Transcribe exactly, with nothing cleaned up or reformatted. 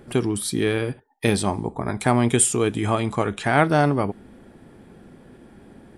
روسیه اعزام بکنن، کما اینکه سوئدی ها این کارو کردن و